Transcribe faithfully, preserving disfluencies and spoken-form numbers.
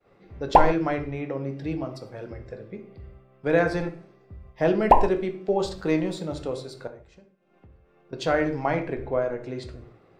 the child might need only three months of helmet therapy. Whereas in helmet therapy post craniosynostosis correction, the child might require at least